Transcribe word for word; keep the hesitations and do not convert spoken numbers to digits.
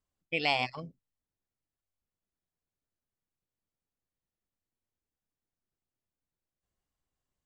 ไปแล้ว